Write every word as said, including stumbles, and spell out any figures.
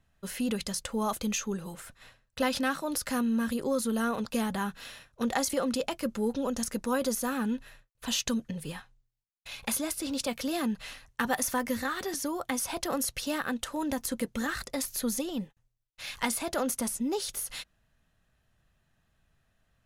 Sophie durch das Tor auf den Schulhof. Gleich nach uns kamen Marie Ursula und Gerda, und als wir um die Ecke bogen und das Gebäude sahen, verstummten wir. Es lässt sich nicht erklären, aber es war gerade so, als hätte uns Pierre Anton dazu gebracht, es zu sehen. Als hätte uns das Nichts